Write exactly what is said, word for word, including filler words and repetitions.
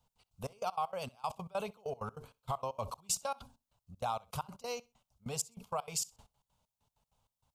They are, in alphabetical order, Carlo Acquista, Dowda Conte, Misty Price,